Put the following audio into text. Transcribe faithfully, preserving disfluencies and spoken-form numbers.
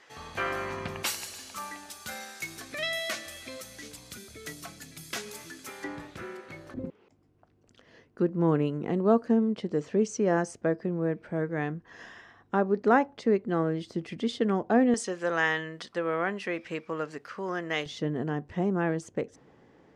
Good morning and welcome to the three C R Spoken Word program. I would like to acknowledge the traditional owners of the land, the Wurundjeri people of the Kulin Nation, and I pay my respects